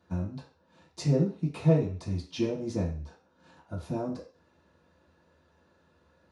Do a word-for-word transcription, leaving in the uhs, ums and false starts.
and till he came to his journey's end and found